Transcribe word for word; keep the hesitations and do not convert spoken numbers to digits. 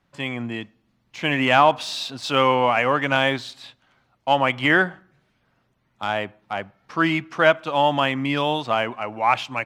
in the Trinity Alps, and so I organized all my gear. I I pre-prepped all my meals. I, I washed my